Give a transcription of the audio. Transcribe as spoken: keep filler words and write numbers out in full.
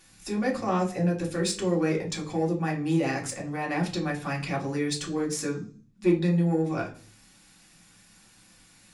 threw my cloth in at the first doorway and took hold of my meat axe and ran after my fine cavaliers towards the Vigna Nuova.